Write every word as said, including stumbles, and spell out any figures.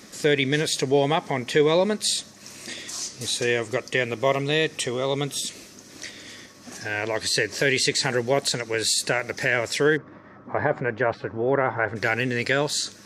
thirty minutes to warm up on two elements. You see I've got down the bottom there, two elements. Uh, like I said, thirty-six hundred watts, and it was starting to power through. I haven't adjusted water, I haven't done anything else.